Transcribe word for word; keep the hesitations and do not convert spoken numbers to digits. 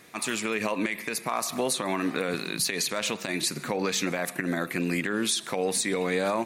Sponsors really helped make this possible, so I want to uh, say a special thanks to the Coalition of African American Leaders, C O A L, C O A L,